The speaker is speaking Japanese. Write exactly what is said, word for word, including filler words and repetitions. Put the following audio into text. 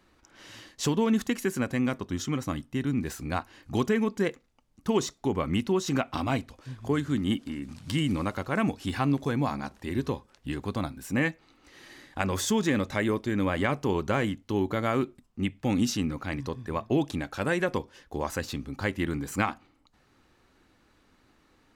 初動に不適切な点があったと吉村さんは言っているんですが、後手後手党執行部は見通しが甘いと、こういうふうに議員の中からも批判の声も上がっているということなんですね。あの不祥事への対応というのは野党第一党を伺う日本維新の会にとっては大きな課題だとこう朝日新聞書いているんですが、